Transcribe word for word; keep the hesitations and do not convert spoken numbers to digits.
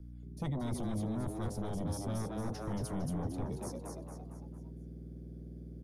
Ticketmaster gives you more flexibility to sell or transfer your tickets.